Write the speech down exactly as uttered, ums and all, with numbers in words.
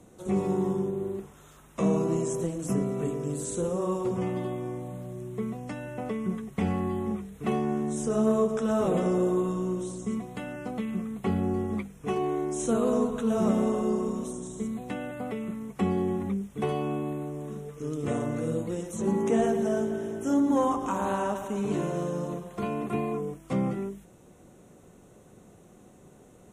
All these things that make me so, so close, so close. The longer we're together, the more I feel.